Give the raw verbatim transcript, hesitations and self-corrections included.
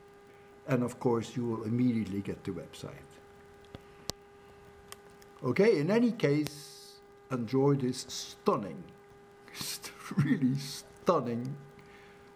And of course, you will immediately get the website. Okay, in any case, enjoy this stunning, really stunning